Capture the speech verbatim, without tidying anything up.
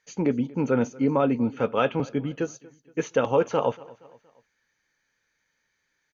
Gebieten seines ehemaligen Verbreitungsgebietes ist er heute auf